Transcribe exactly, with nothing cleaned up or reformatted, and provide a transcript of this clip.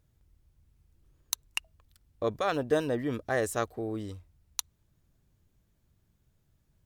Ɔbaa no dan na wim ayɛ sakaw yi.